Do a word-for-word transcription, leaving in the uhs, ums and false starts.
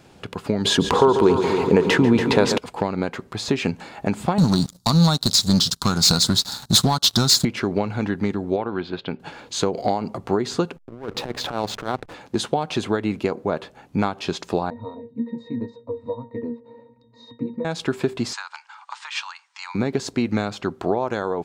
to perform superbly in a two-week test of chronometric precision. And finally, unlike its vintage predecessors, this watch does feature one hundred meter water resistant, so on a bracelet or a textile strap, this watch is ready to get wet, not just fly high. You can see this evocative Speedmaster fifty-seven, officially the Omega Speedmaster Broad Arrow